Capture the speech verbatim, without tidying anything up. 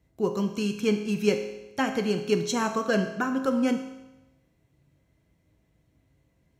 của công ty Thiên Y Việt. Tại thời điểm kiểm tra có gần ba mươi công nhân.